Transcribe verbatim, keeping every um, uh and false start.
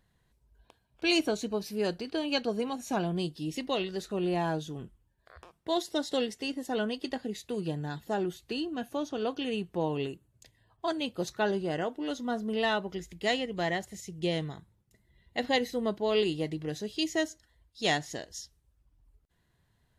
Πλήθος υποψηφιότητων για το Δήμο Θεσσαλονίκης. Οι πολίτες σχολιάζουν. Πώς θα στολιστεί η Θεσσαλονίκη τα Χριστούγεννα? Θα λουστεί με φως ολόκληρη η πόλη. Ο Νίκος Καλογερόπουλος μας μιλά αποκλειστικά για την παράσταση Γκέμα. Ευχαριστούμε πολύ για την προσοχή σας. Γεια σας.